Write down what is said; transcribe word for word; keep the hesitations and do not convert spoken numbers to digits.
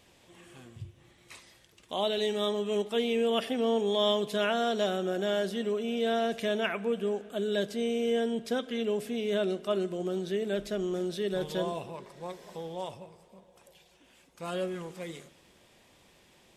قال الإمام ابن القيم رحمه الله تعالى: منازل إياك نعبد التي ينتقل فيها القلب منزلة منزلة. الله أكبر الله أكبر. قال ابن القيم